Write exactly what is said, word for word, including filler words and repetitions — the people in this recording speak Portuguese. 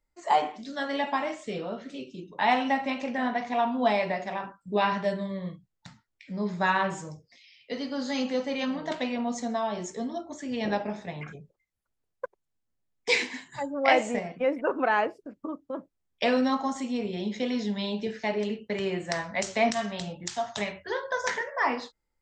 Aí do nada ele apareceu. Eu fiquei tipo. Aí ela ainda tem aquele danado daquela moeda, aquela guarda num, no vaso. Eu digo, gente, eu teria muito apego emocional a isso. Eu nunca conseguiria andar pra frente. As É sério. moedinhas do braço. Eu não conseguiria. Infelizmente, eu ficaria ali presa eternamente, sofrendo. Eu não tô sofrendo mais.